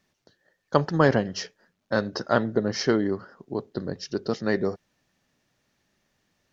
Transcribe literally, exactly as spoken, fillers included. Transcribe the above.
Come to my ranch and I'm gonna show you what to match the tornado.